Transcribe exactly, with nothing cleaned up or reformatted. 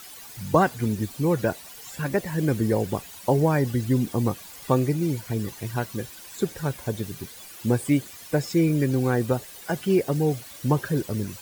ꯕꯥꯊꯔꯨꯝꯒꯤ ꯐ꯭ꯂꯣꯔꯗ ꯁꯥꯒꯠꯍꯟꯅꯕ ꯌꯥꯎꯕ ꯑꯋꯥꯏꯕ ꯌꯨꯝ ꯑꯃ ꯐꯪꯒꯅꯤ ꯍꯥꯏꯅ ꯑꯩꯍꯥꯛꯅ ꯁꯨꯛꯊꯥ ꯊꯥꯖꯔꯨꯗꯦ꯫ ꯃꯁꯤ ꯇꯁꯦꯡꯅ ꯅꯨꯡꯉꯥꯏꯕ ꯑꯀꯦ ꯑꯃꯧ ꯃꯈꯜ ꯑꯃꯅꯤ꯫